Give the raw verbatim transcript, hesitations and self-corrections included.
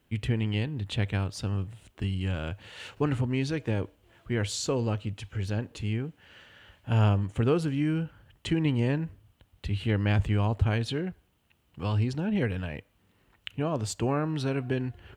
you tuning in to check out some of the uh, wonderful music that we are so lucky to present to you. Um, for those of you tuning in to hear Matthew Altizer, well, he's not here tonight. You know, all the storms that have been